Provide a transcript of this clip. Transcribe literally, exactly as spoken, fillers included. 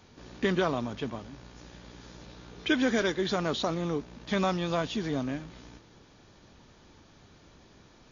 တင်ပြလာမှာဖြစ်ပါတယ်ဖြစ်ဖြစ်ခဲ့တဲ့ကိစ္စနဲ့ဆက်လင်းလို့ထင်သာမြင်သာရှိစေရမယ်